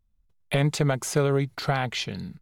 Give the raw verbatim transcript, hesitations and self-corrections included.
Antimaxillary traction.